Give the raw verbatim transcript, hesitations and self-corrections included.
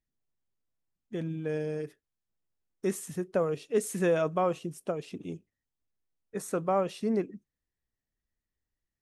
ال اس ستة وعشرين، اس اربعة وعشرين ستة وعشرين ايه، اس اربعة وعشرين ال...